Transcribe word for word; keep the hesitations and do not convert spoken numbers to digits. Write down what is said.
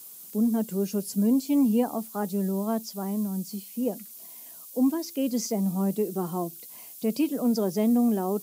Bund Naturschutz München, hier auf Radio Lora zweiundneunzig Komma vier. Um was geht es denn heute überhaupt? Der Titel unserer Sendung lautet